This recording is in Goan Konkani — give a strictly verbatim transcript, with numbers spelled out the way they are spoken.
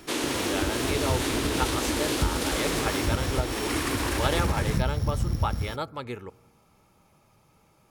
उड्डाणांनी रावपी ह्या असल्या नालायक भाडेकारांक लागून बऱ्या भाडेकारांक पासून पातयेनात मागीर लोक.